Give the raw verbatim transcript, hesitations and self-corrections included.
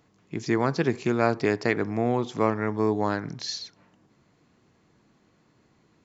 if they wanted to kill us they attack the most vulnerable ones